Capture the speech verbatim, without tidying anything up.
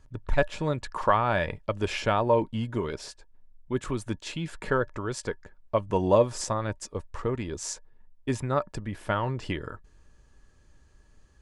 the petulant cry of the shallow egoist, which was the chief characteristic of the love sonnets of Proteus, is not to be found here.